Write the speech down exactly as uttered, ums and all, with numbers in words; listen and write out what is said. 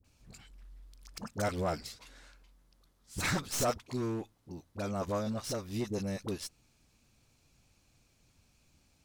Carvalho. Sabe, sabe que o, o carnaval é a nossa vida, né?